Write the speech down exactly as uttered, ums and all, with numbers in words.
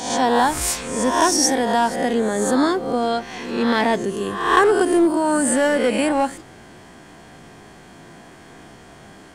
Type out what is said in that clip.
انشاءالله زه تاسو سره دا اختر لمانځم په اماراتو کې. ګرانو کتونکو زه د ډېر وخت